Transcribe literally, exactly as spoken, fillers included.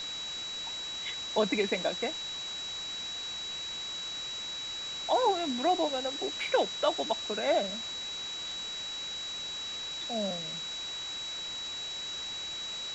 어떻게 생각해? 어, 그냥 물어보면은 뭐 필요 없다고 막 그래. 어.